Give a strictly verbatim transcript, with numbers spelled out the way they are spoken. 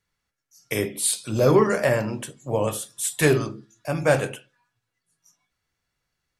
Its lower end was still embedded.